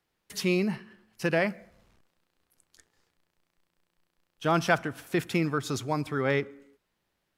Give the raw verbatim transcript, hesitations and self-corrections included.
fifteen today. John chapter fifteen, verses one through eight.